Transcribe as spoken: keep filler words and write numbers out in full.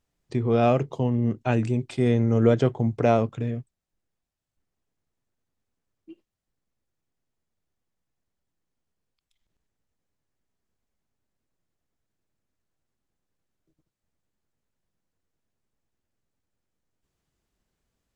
Multijugador con alguien que no lo haya comprado, creo.